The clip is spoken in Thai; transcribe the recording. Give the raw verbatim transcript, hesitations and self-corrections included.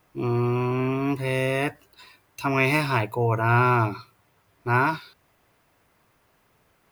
อืมเพชรทำไงให้หายโกรธอ่ะนะ